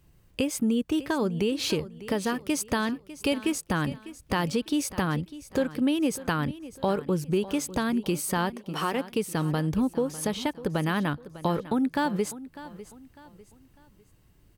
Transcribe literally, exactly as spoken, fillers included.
इस नीति का उद्देश्य कज़ाकिस्तान, किर्गिस्तान, ताजिकिस्तान, तुर्कमेनिस्तान और उज़्बेकिस्तान के साथ भारत के संबंधों को सशक्त बनाना और उनका विस्तार